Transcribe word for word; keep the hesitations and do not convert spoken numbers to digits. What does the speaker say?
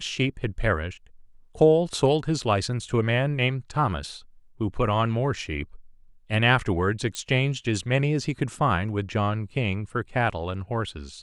sheep had perished, Cole sold his license to a man named Thomas, who put on more sheep, and afterwards exchanged as many as he could find with John King for cattle and horses.